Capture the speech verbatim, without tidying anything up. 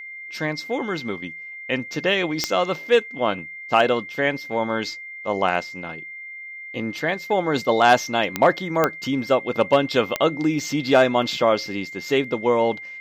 Transformers movie, and today we saw the fifth one, titled Transformers: The Last Knight. In Transformers: The Last Knight, Marky Mark teams up with a bunch of ugly C G I monstrosities to save the world,